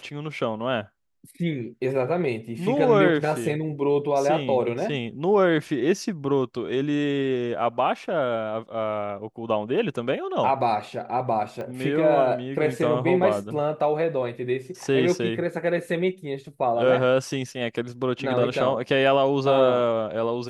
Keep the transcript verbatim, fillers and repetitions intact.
brotinho no chão, não é? Sim, exatamente. Fica No meio que Earth, nascendo um broto sim, aleatório, né? sim. No Earth, esse broto, ele abaixa a- a- o cooldown dele também ou não? Abaixa, abaixa. Meu Fica amigo, então crescendo é bem mais roubado. planta ao redor, entendeu? É Sei, meio que sei. cresce aquelas sementinhas, tu fala, né? Aham, sim, sim, aqueles brotinhos que Não, dá no chão, então. que aí ela usa, Ah, ela usa